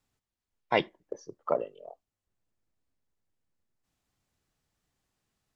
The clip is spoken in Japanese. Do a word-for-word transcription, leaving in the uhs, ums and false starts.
はい。スープカレーには。